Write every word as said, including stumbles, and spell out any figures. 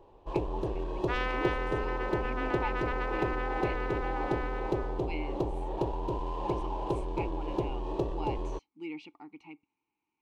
Leadership archetype